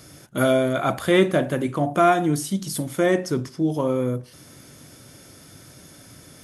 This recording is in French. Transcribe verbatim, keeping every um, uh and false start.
Euh, après, tu as, des campagnes aussi qui sont faites pour, euh,